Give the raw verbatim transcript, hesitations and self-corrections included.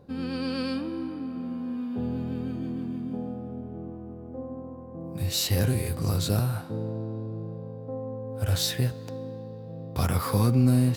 Серые глаза, рассвет, пароходная